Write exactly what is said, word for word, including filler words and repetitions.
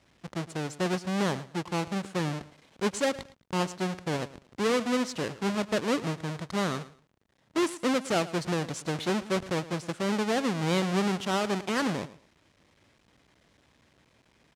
Upton says there was none who called him friend, except Austin Thorpe, the old minister who had but lately come to town. This in itself was no distinction, for Thorpe was the friend of every man, woman, child, and animal.